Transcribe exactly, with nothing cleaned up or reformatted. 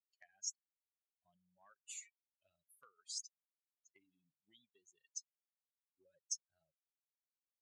podcast on March uh, first to revisit what uh,